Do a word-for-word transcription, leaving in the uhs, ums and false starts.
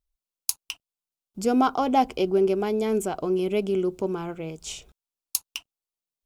Joma odak e gwenge ma Nyanza ong'ere gi lupo mar rech.